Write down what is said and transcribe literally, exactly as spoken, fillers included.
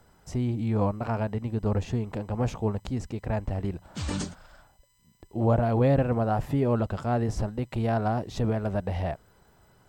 iyo naqaqa dhiniga doorashooyinka ka mashquulna kiiska Ikraan Tahliil weerar madaafiic oo la ka qaaday saldhig yaala Shabeellada Dhexe